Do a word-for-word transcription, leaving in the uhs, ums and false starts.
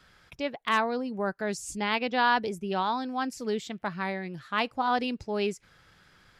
Active hourly workers, Snagajob is the all-in-one solution for hiring high-quality employees